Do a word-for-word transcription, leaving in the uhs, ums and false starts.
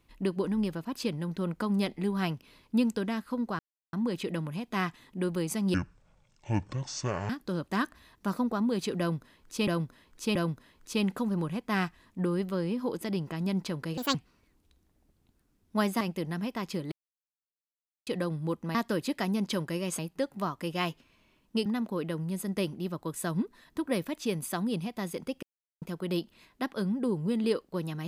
được Bộ Nông nghiệp và Phát triển Nông thôn công nhận lưu hành, nhưng tối đa không quá mười triệu đồng một hectare đối với doanh nghiệp, hợp tác xã, tổ hợp tác và không quá mười triệu đồng trên đồng trên đồng trên không phẩy một hectare đối với hộ gia đình cá nhân trồng cây xanh. Ngoài ra, từ năm hectare trở lên triệu đồng một máy tổ chức cá nhân trồng cây gai sấy tước vỏ cây gai. Nghị quyết năm của Hội đồng Nhân dân tỉnh đi vào cuộc sống, thúc đẩy phát triển sáu nghìn hectare diện tích theo quy định, đáp ứng đủ nguyên liệu của nhà máy